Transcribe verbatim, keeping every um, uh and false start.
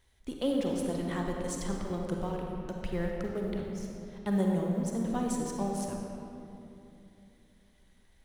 The angels that inhabit this temple of the body appear at the windows, and the gnomes and vices also.